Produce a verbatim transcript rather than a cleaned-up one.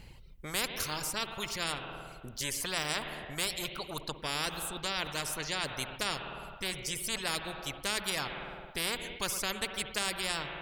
में खासा खुश आं जिसलै में इक उत्पाद सुधार दा सुझाऽ दित्ता ते जिस्सी लागू कीता गेआ ते पसंद कीता गेआ।